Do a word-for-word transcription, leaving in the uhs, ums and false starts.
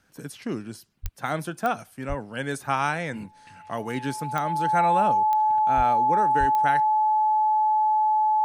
It's true. Just times are tough. You know, rent is high and our wages sometimes are kind of low. Uh, what are very practical